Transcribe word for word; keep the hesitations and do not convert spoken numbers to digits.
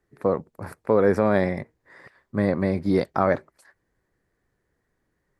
Por, por eso me, me, me guié. A ver,